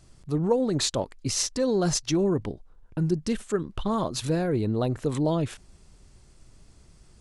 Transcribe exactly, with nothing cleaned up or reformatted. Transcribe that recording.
The rolling stock is still less durable, and the different parts vary in length of life.